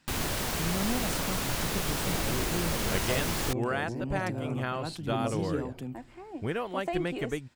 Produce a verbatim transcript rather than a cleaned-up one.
Again, we're at the packing house dot org. Okay. We don't like well, to make you. a big